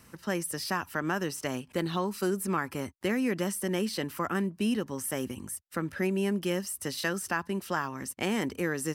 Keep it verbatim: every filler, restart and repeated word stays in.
place to shop for Mother's Day than Whole Foods Market. They're your destination for unbeatable savings, from premium gifts to show-stopping flowers and irresistible